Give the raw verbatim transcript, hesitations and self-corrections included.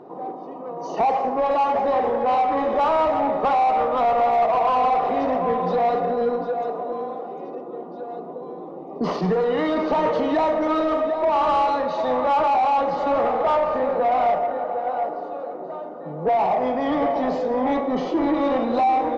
ختم لازل نبیگان پرور آخر بجد سری تکید باشنا صحبت ده زهری جسمی کشی